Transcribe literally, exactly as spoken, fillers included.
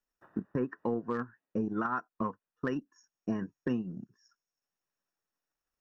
to take over a lot of plates and things.